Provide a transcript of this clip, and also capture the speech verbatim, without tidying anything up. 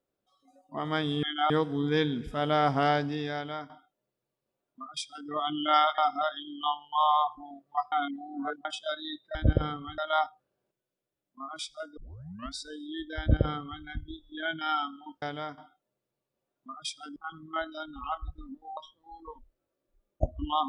ومن يضلل فلا هادي له، وأشهد أن لا إله إلا الله وحده لا شريك له، وأشهد أن سيدنا ونبينا محمدا وأشهد أن محمدا عبده ورسوله.